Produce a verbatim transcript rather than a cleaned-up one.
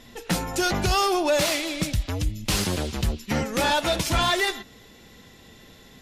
to go away. You'd rather try it